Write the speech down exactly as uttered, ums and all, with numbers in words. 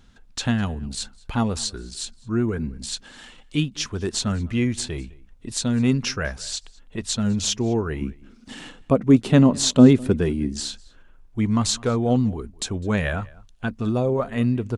Towns, palaces, ruins, each with its own beauty, its own interest, its own story. But we cannot stay for these. We must go onward to where, at the lower end of the